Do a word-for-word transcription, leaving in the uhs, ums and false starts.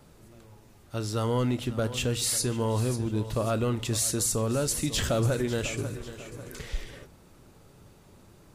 از زمانی که بچهش سه ماهه بوده تا الان که سه سال است هیچ خبری نشده.